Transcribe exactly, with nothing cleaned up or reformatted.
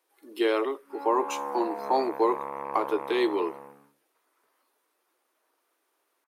Girl works on homework at a table.